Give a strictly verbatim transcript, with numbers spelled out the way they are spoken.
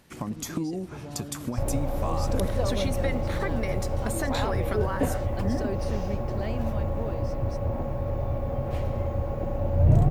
From two to twenty-five. So she's been pregnant essentially for the last. And so to reclaim my voice.